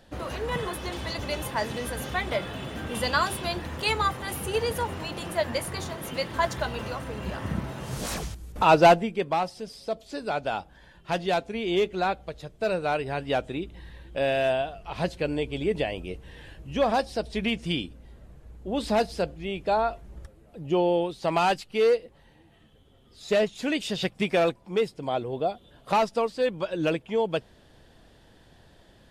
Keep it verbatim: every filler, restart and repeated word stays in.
To Indian Muslim pilgrims has been suspended. His announcement came after a series of meetings and discussions with Hajj Committee of India. आजादी के बाद से सबसे ज्यादा हज यात्री एक लाख पचहत्तर हजार हज यात्री हज करने के लिए जाएंगे। जो हज सब्सिडी थी उस हज सब्सिडी का जो समाज के शैक्षणिक सशक्तिकरण में इस्तेमाल होगा, खासतौर से लड़कियों